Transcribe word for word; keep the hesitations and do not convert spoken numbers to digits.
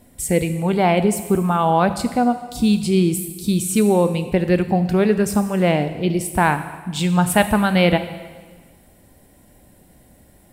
serem mulheres por uma ótica que diz que se o homem perder o controle da sua mulher, ele está, de uma certa maneira,